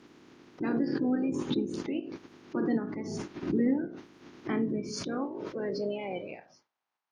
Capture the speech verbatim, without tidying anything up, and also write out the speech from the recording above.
Now this hole is Street Street for the Knoxville and Western Virginia areas.